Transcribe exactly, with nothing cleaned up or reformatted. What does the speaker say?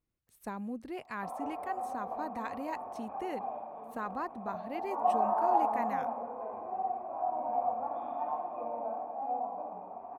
ᱥᱟᱹᱢᱩᱫ ᱨᱮ ᱟᱹᱨᱥᱤ ᱞᱮᱠᱟᱱ ᱥᱟᱯᱷᱟ ᱫᱟᱜ ᱨᱮᱭᱟᱜ ᱪᱤᱛᱟᱹᱨ ᱥᱟᱵᱟᱫ ᱵᱟᱦᱨᱮ ᱨᱮ ᱪᱚᱢᱠᱟᱣ ᱞᱮᱠᱟᱱᱟᱜ ᱾